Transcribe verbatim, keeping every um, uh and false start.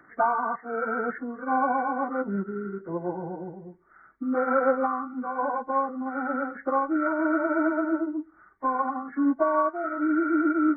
sabe susurrar mi grito, velando por nuestro bien, con su poder.